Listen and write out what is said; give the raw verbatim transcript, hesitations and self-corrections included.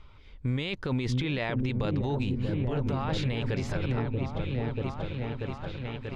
मैं chemistry lab दी बदबू गी बर्दाश्त नहीं करी सकदा।